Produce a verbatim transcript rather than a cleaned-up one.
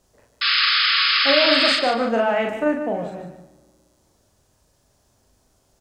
And it was discovered that I had food poisoning.